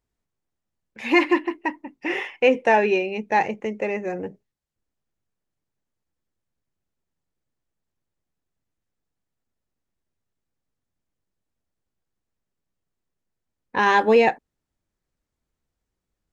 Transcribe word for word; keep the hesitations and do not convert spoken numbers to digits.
Está bien, está, está interesante. Ah, voy a,